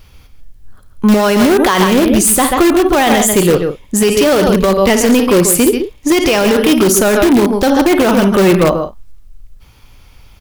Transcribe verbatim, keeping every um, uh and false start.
মই মোৰ কাণেৰে বিশ্বাস কৰিব পৰা নাছিলো যেতিয়া অধিবক্তাজনে কৈছিল যে তেওঁলোকে গোচৰটো মুক্তভাৱে গ্ৰহণ কৰিব।